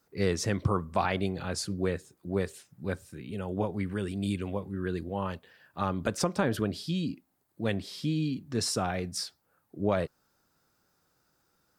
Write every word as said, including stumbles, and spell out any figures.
is him providing us with, with, with, you know, what we really need and what we really want. Um, but sometimes when he, when he decides what